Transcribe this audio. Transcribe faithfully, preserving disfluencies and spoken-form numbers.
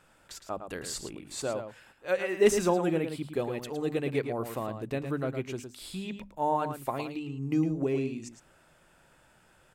up their sleeve. So uh, this is only going to keep going. It's only going to get more fun. The Denver Nuggets just keep on finding new ways